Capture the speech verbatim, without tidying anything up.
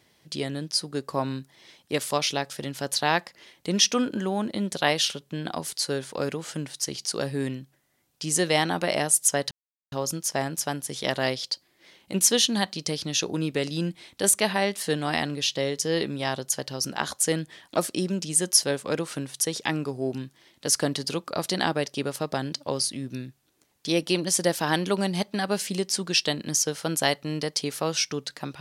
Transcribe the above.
Studierenden zugekommen. Ihr Vorschlag für den Vertrag, den Stundenlohn in drei Schritten auf zwölf Euro fünfzig zu erhöhen. Diese wären aber erst zweitausendzweiundzwanzig erreicht. Inzwischen hat die Technische Uni Berlin das Gehalt für Neuangestellte im Jahre zweitausendachtzehn auf eben diese zwölf Euro fünfzig angehoben. Das könnte Druck auf den Arbeitgeberverband ausüben. Die Ergebnisse der Verhandlungen hätten aber viele Zugeständnisse von Seiten der T V-Stud-Kampagne